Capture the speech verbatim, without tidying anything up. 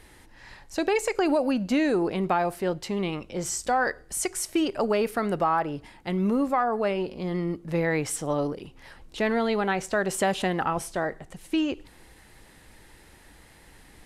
So basically what we do in biofield tuning is start six feet away from the body and move our way in very slowly. Generally, when I start a session, I'll start at the feet,